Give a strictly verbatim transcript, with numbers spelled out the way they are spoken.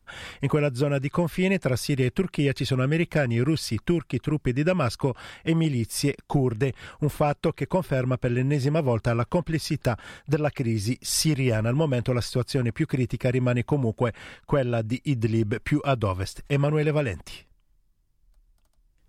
In quella zona di confine tra Siria e Turchia ci sono americani, russi, turchi, truppe di Damasco e milizie curde, un fatto che conferma per l'ennesima volta la complessità della crisi siriana. Al momento la situazione più critica rimane comunque quella di Idlib, più ad ovest. Emanuele Valenti.